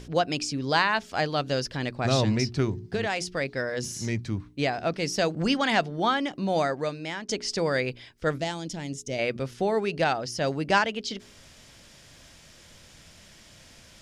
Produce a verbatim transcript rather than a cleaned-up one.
What makes you laugh? I love those kind of questions. No, me too. Good icebreakers. Me too. Yeah. Okay, so we want to have one more romantic story for Valentine's Day before we go. So we got to get you to...